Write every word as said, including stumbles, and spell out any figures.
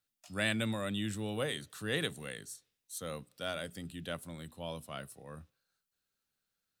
random or unusual ways, creative ways. So that I think you definitely qualify for.